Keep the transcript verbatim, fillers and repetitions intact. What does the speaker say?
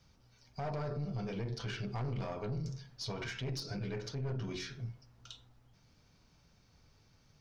Arbeiten an elektrischen Anlagen sollte stets ein Elektriker durchführen.